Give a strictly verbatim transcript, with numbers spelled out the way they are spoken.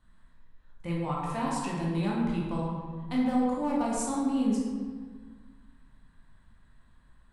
They walked faster than the young people, and Belcour by some means